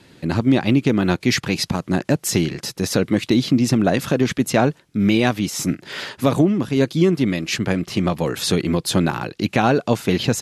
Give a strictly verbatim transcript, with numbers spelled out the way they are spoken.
haben mir einige meiner Gesprächspartner erzählt. Deshalb möchte ich in diesem Live-Radio-Spezial mehr wissen. Warum reagieren die Menschen beim Thema Wolf so emotional, egal auf welcher